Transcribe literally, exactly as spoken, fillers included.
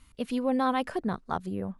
If you were not, I could not love you.